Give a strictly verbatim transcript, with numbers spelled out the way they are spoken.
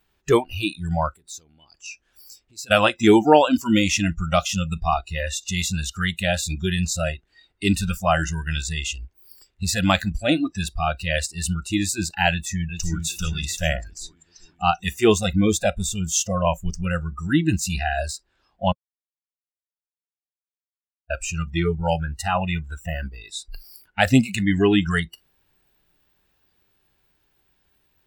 don't hate your market so much. He said, I like the overall information and production of the podcast. Jason has great guests and good insight into the Flyers organization. He said, my complaint with this podcast is Martinez's attitude towards Phillies fans. Uh, it feels like most episodes start off with whatever grievance he has on the perception of the overall mentality of the fan base. I think it can be really great